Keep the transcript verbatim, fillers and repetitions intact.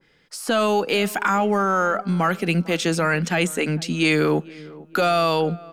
So if our marketing pitches are enticing to you, go,